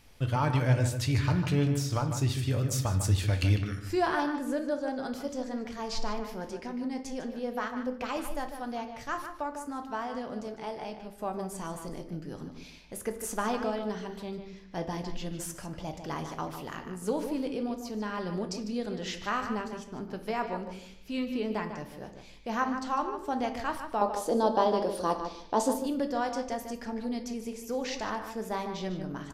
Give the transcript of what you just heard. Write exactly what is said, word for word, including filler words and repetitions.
Radio R S T Hanteln zwanzig vierundzwanzig vergeben. Für einen gesünderen und fitteren Kreis Steinfurt. Die Community und wir waren begeistert von der Kraftbox Nordwalde und dem L A Performance House in Ippenbüren. Es gibt zwei goldene Hanteln, weil beide Gyms komplett gleich auflagen. So viele emotionale, motivierende Sprachnachrichten und Bewerbungen. Vielen, vielen Dank dafür. Wir haben Tom von der Kraftbox in Nordwalde gefragt, was es ihm bedeutet, dass die Community sich so stark für sein Gym gemacht hat.